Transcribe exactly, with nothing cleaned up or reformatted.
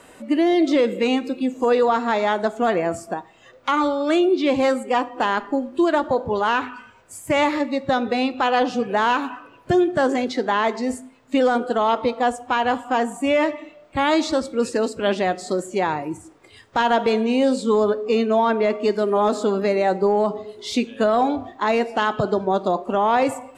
Grande evento que foi o Arraiá da Floresta. Além de resgatar a cultura popular, serve também para ajudar tantas entidades filantrópicas para fazer caixas para os seus projetos sociais. Parabenizo, em nome aqui do nosso vereador Chicão, a etapa do motocross,